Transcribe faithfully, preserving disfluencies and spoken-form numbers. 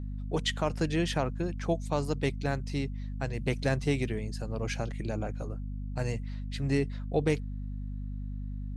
o çıkartacağı şarkı çok fazla beklenti hani beklentiye giriyor insanlar o şarkıyla alakalı. Hani şimdi o bek